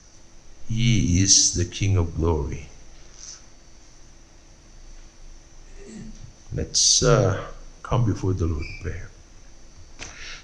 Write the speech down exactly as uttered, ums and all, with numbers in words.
He is the King of Glory. Let's uh, come before the Lord in prayer.